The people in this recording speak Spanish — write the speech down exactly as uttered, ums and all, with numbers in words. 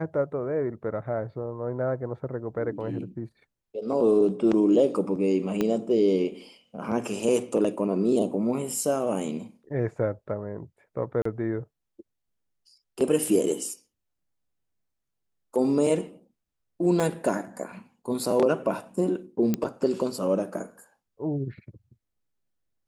Está todo débil, pero ajá, eso no hay nada que no se recupere con Y ejercicio. que no, turuleco, porque imagínate, ajá, ¿qué es esto? La economía, ¿cómo es esa vaina? Exactamente, todo perdido. ¿Qué prefieres? ¿Comer una caca con sabor a pastel o un pastel con sabor a caca? Uf,